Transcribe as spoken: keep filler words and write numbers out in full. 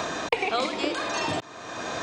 Told you.